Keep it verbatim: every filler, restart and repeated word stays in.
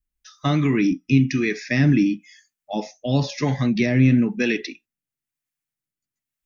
Hungary into a family of Austro-Hungarian nobility.